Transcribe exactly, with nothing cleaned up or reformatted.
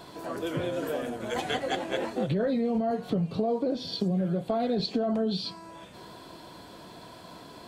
Living in the van. Gary Newmark from Clovis, one of the finest drummers